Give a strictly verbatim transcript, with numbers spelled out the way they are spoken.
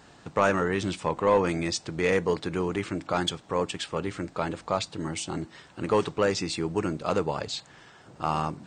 The primary reasons for growing is to be able to do different kinds of projects for different kind of customers and, and go to places you wouldn't otherwise. Uh,